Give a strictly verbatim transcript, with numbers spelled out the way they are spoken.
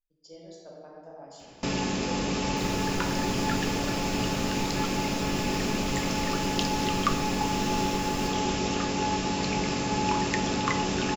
Mitgeres de planta baixa.